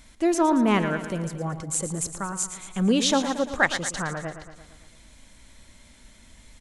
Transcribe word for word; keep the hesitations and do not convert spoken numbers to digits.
There's all manner of things wanted, said Miss Pross, and we shall have a precious time of it.